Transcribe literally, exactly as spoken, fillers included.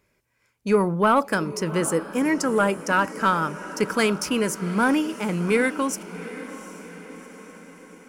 You're welcome to visit inner delight dot com to claim Tina's Money and Miracles